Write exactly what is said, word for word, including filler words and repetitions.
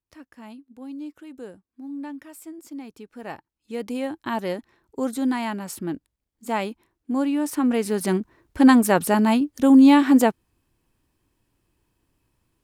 थाखाय बयनिख्रुइबो मुंदांखासिन सिनायथिफोरा य'धेय आरो अर्जुनायानासमोन, जाय मौर्य साम्रायजोजों फोनांजाबजानाय रौनिया हानजाफोरमोन।